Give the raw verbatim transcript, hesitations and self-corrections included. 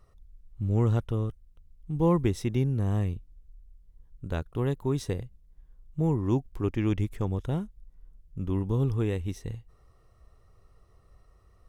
মোৰ হাতত বৰ বেছি দিন নাই। ডাক্তৰে কৈছে মোৰ ৰোগ প্ৰতিৰোধী ক্ষমতা দুৰ্বল হৈ আহিছে।